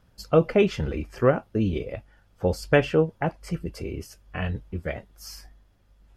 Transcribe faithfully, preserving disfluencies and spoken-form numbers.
occasionally throughout the year for special activities and events.